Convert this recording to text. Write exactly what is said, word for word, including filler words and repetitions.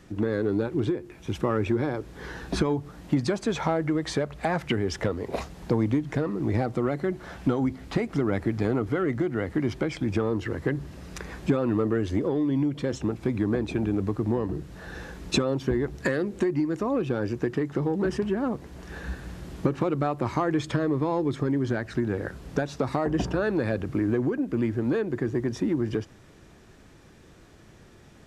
man, and that was it. It's as far as you have. So he's just as hard to accept after his coming. Though he did come and we have the record. No, we take the record then, a very good record, especially John's record. John, remember, is the only New Testament figure mentioned in the Book of Mormon. John's figure, and they demythologize it. They take the whole message out. But what about the hardest time of all was when he was actually there. That's the hardest time they had to believe. They wouldn't believe him then because they could see he was just